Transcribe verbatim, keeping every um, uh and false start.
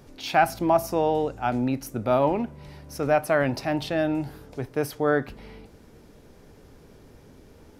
chest muscle um, meets the bone. So that's our intention with this work.